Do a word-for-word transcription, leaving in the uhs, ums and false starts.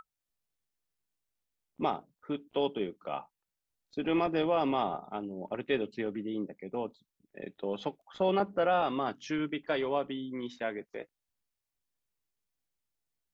まあ、沸騰というか、するまでは、まあ、あの、ある程度強火でいいんだけど、えっと、そ、そうなったら、まあ、中火か弱火にしてあげて、